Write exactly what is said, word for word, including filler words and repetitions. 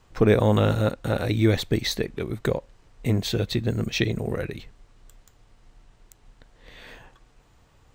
put it on a, a U S B stick that we've got inserted in the machine already.